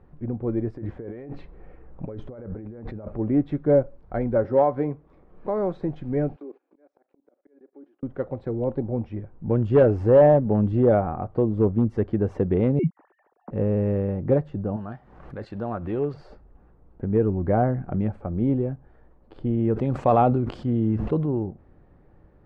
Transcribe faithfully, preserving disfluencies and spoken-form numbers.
e não poderia ser diferente, uma história brilhante na política, ainda jovem. Qual é o sentimento nessa quinta-feira, depois de tudo que aconteceu ontem? Bom dia. Bom dia, Zé. Bom dia a todos os ouvintes aqui da C B N. É, gratidão, né? Gratidão a Deus, em primeiro lugar, a minha família, que eu tenho falado que todo